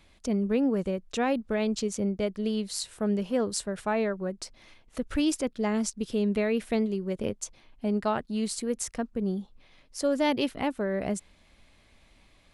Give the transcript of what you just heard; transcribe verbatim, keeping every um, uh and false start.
and bring with it dried branches and dead leaves from the hills for firewood. The priest at last became very friendly with it, and got used to its company, so that if ever, as